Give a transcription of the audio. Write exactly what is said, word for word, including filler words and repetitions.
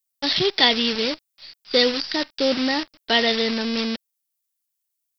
En el lenguaje caribe se usa turna para denominar